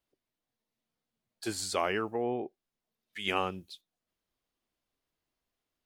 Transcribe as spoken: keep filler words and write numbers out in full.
desirable beyond